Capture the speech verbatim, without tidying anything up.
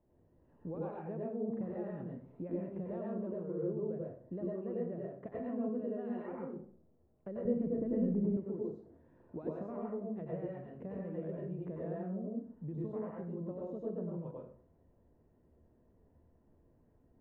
وأعذبه كلاما، يعني كلامه له عذوبة، له لذة، كأنه مثل الماء العذب الذي تستلذ به النفوس. وأسرعهم أداء، كان يؤدي كلامه بسرعة متوسطة ومقل.